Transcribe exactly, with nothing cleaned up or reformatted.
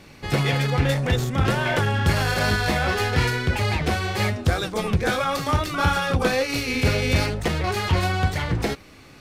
If you can make me smile, telephone girl, I'm on my way.